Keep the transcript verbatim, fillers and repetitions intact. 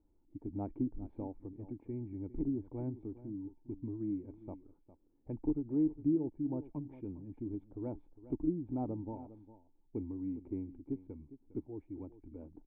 He could not keep himself from interchanging a piteous glance or two with Marie at supper, and put a great deal too much unction into his caress to please Madame Voss when Marie came to kiss him before she went to bed.